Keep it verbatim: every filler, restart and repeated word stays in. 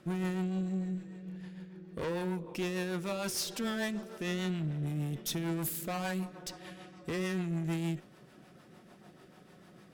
win. Oh, give us strength in Thee to fight in Thee.